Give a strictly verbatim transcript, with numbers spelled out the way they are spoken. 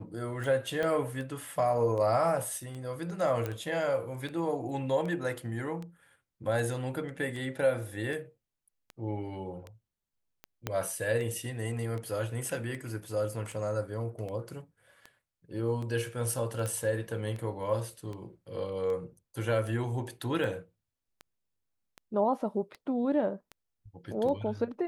Eu já tinha ouvido falar, assim, ouvido não, eu já tinha ouvido o nome Black Mirror, mas eu nunca me peguei pra ver o, a série em si, nem nenhum episódio, nem sabia que os episódios não tinham nada a ver um com o outro. Eu deixo eu pensar outra série também que eu gosto. Ah, tu já viu Ruptura? Nossa, ruptura. Oh, com Ruptura. certeza.